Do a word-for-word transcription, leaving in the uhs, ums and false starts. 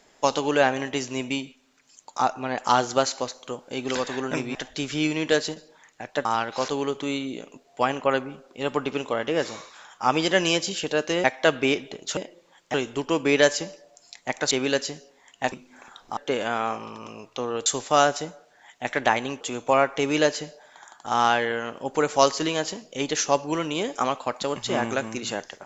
কতগুলো অ্যামিনিটিস নিবি, মানে আসবাবপত্র এইগুলো কতগুলো নিবি, একটা টিভি ইউনিট আছে একটা, আর কতগুলো তুই পয়েন্ট করাবি এর উপর ডিপেন্ড করে, ঠিক আছে। আমি যেটা নিয়েছি সেটাতে একটা বেড, সরি দুটো বেড আছে, একটা টেবিল আছে, তোর সোফা আছে, একটা ডাইনিং পড়ার টেবিল আছে, আর ওপরে ফল সিলিং আছে। এইটা সবগুলো নিয়ে আমার খরচা হচ্ছে এক লাখ তিরিশ হাজার টাকা।